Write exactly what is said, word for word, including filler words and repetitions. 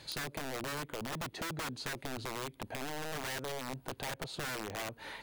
soaking a week, or maybe two good soakings a week, depending on the weather and the type of soil you have.